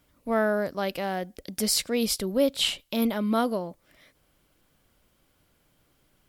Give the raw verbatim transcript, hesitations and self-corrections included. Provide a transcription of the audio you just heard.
were like a disgraced witch and a muggle.